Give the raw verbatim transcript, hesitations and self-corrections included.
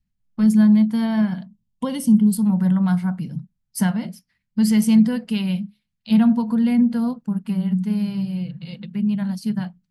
Pues la neta, puedes incluso moverlo más rápido, ¿sabes? O sea, siento que era un poco lento por quererte eh, venir a la ciudad.